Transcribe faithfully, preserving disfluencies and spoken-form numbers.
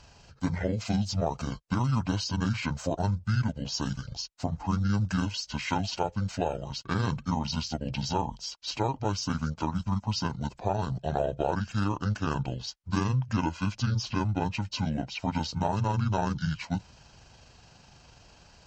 Then Whole Foods Market. They're your destination for unbeatable savings. From premium gifts to show-stopping flowers and irresistible desserts. Start by saving thirty-three percent with Prime on all body care and candles. Then get a fifteen stem bunch of tulips for just nine ninety-nine each with